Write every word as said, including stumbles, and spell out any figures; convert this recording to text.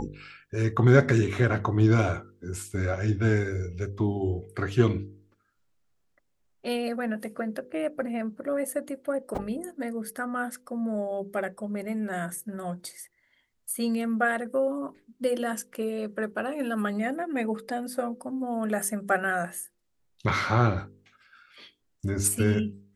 eh, comida callejera, comida este, ahí de, de tu región. Eh, bueno, te cuento que, por ejemplo, ese tipo de comida me gusta más como para comer en las noches. Sin embargo, de las que preparan en la mañana, me gustan son como las empanadas. Ajá, este, Sí.